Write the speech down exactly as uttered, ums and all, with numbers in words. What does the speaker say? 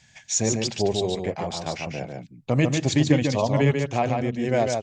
Selbstvorsorge austauschen werden. Damit das Video nicht zu lang wird, teilen wir jeweils